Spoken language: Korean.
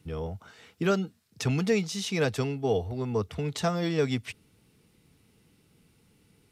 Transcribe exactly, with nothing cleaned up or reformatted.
이런 전문적인 지식이나 정보 혹은 뭐 통찰력이